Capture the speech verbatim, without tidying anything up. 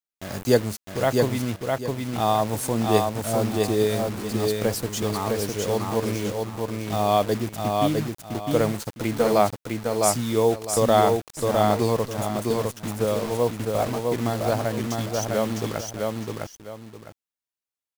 diagnostiku rakoviny, rakoviny a vo fonde, a vo fonde kde, kde nás presvedčil náhle, že odborný, odborný a vedecký tím, ktorému sa pridala, pridala C E O, ktorá, ktorá dlhoročná, má dlhoročný vo veľkých farmafirmách zahraničných, veľmi dobrá, veľmi dobrá, veľmi dobrá.